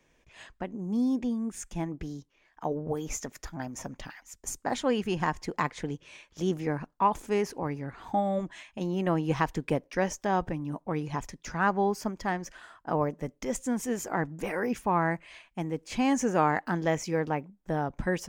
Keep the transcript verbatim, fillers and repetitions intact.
But meetings can be a waste of time sometimes, especially if you have to actually leave your office or your home, and you know you have to get dressed up, and you or you have to travel sometimes, or the distances are very far, and the chances are, unless you're like the person